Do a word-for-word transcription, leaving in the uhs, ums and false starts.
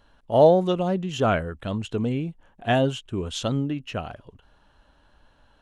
All that I desire comes to me as to a Sunday child.